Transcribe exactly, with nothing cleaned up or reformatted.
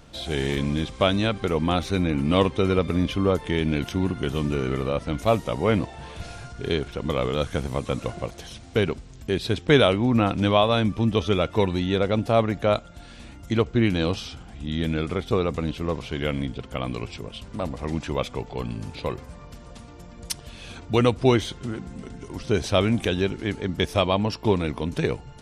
En España, pero más en el norte de la península que en el sur, que es donde de verdad hacen falta. Bueno, eh, la verdad es que hace falta en todas partes. Pero eh, se espera alguna nevada en puntos de la cordillera cantábrica y los Pirineos, y en el resto de la península pues se irán intercalando los chubascos. Vamos, algún chubasco con sol. Bueno, pues eh, ustedes saben que ayer eh, empezábamos con el conteo.